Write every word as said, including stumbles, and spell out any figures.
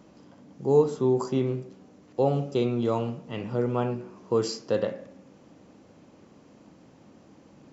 Goh Soo Khim Ong Keng Yong and Herman Hochstadt